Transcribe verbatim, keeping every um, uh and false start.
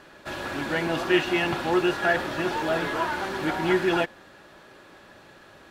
We bring those fish in for this type of display. We can use the electric